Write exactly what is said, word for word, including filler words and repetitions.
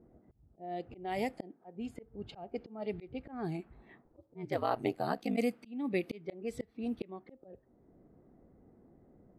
किनायतन अदी से पूछा कि तुम्हारे बेटे कहाँ हैं? उसने जवाब में कहा कि मेरे तीनों बेटे जंगे सिफ़ीन के मौके पर